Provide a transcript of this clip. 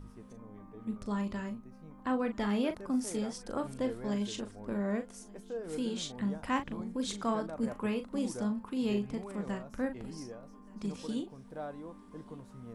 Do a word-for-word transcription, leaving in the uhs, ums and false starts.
replied I. Our diet consists of the flesh of birds, fish, and cattle, which God, with great wisdom, created for that purpose. Did he?